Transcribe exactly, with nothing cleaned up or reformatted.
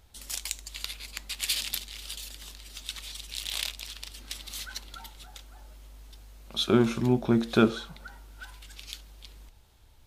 So it should look like this.